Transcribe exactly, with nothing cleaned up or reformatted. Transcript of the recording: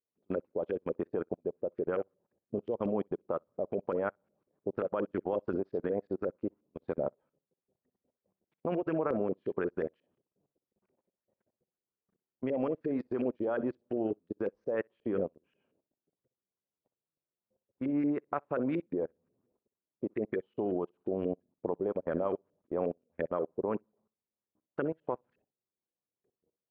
na quinquagésima terceira como deputado federal. Nos honra muito, deputado, acompanhar o trabalho de vossas excelências aqui no Senado. Não vou demorar muito, senhor presidente. Minha mãe fez hemodiálise por dezessete anos. E a família que tem pessoas com problema renal, que é um renal crônico, também sofre.